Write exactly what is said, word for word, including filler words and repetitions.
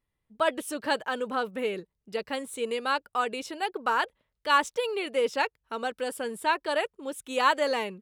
बड्ड सुखद अनुभव भेल जखन सिनेमाक ऑडिशनक बाद कास्टिंग निर्देशक हमर प्रशंसा करैत मुस्किया देलनि।